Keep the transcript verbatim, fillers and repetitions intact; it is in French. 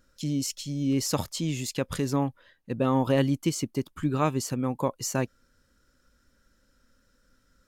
qui, ce qui est sorti jusqu'à présent, eh ben, en réalité, c'est peut-être plus grave et ça met encore, et ça